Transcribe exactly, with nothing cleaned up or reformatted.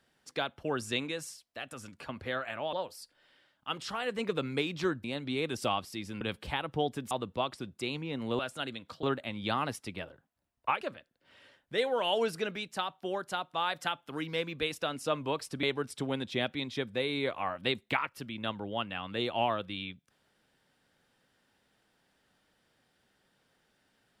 It's got Porzingis. That doesn't compare at all close. I'm trying to think of the major the N B A this offseason that have catapulted all the Bucks with Damian Lillard. That's not even Lillard and Giannis together. I give it. They were always going to be top four, top five, top three, maybe based on some books to be favorites to win the championship. They are. They've got to be number one now, and they are the